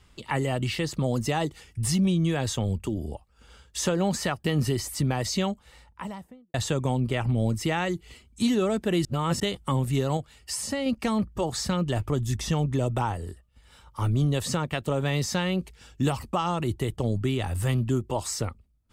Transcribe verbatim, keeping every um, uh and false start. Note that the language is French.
à la richesse mondiale diminue à son tour. Selon certaines estimations, à la fin de la Seconde Guerre mondiale, il représentait environ cinquante pour cent de la production globale. En mille neuf cent quatre-vingt-cinq, leur part était tombée à vingt-deux pour cent.